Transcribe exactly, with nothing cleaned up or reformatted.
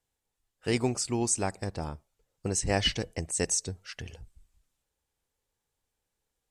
Regungslos lag er da, und es herrschte entsetzte Stille.